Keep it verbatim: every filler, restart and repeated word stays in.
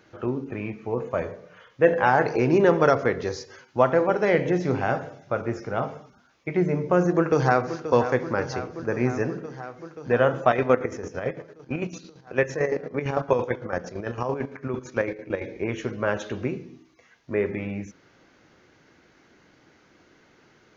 two, three, four, five. Then add any number of edges. Whatever the edges you have for this graph, it is impossible to have perfect matching. The reason, there are five vertices, right? Each, let's say we have perfect matching. Then how it looks like, like A should match to B, maybe